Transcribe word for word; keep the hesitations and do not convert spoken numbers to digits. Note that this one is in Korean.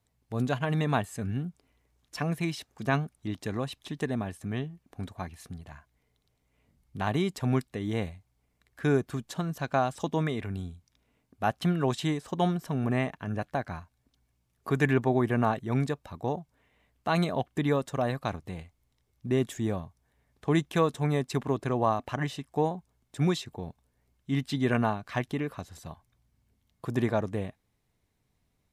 먼저 하나님의 말씀 창세기 십구 장 일 절로 십칠 절의 말씀을 봉독하겠습니다. 날이 저물 때에 그 두 천사가 소돔에 이르니 마침 롯이 소돔 성문에 앉았다가 그들을 보고 일어나 영접하고 땅에 엎드려 절하여 가로되 내 주여 돌이켜 종의 집으로 들어와 발을 씻고 주무시고 일찍 일어나 갈 길을 가소서. 그들이 가로되